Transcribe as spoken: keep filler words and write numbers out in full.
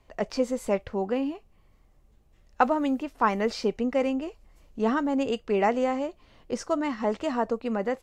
अच्छे से सेट हो गए हैं। अब हम इनकी फाइनल शेपिंग करेंगे। यहाँ मैंने एक पेड़ा लिया है, इसको मैं हल्के हाथों की मदद